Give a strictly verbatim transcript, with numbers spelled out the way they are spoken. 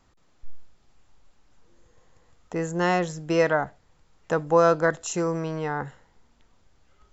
ты знаешь сбера тобой огорчил меня